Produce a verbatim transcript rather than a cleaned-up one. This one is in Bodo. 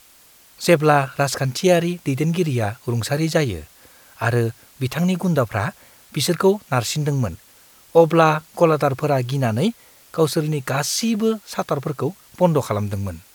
जेब्ला राजखान्थियारि दैदेनगिरिया रुंसारि जायो आरो बिथांनि गुन्दाफ्रा बिसोरखौ नारसिनदोंमोन, अब्ला गलादारफोरा गिनानै गावसोरनि गासिबो शाटारफोरखौ बन्द खालामदोंमोन।